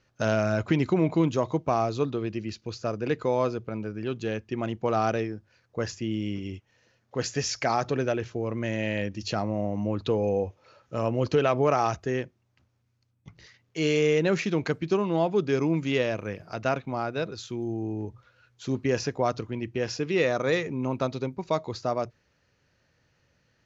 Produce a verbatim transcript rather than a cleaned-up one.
Uh, quindi comunque un gioco puzzle dove devi spostare delle cose, prendere degli oggetti, manipolare questi, queste scatole dalle forme diciamo molto, uh, molto elaborate. E ne è uscito un capitolo nuovo, The Room V R a Dark Matter su, su P S quattro, quindi P S V R, non tanto tempo fa, costava